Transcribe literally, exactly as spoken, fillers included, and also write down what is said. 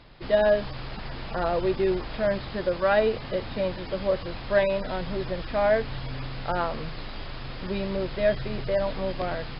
It does. Uh, we do turns to the right. It changes the horse's brain on who's in charge. Um, we move their feet, they don't move ours.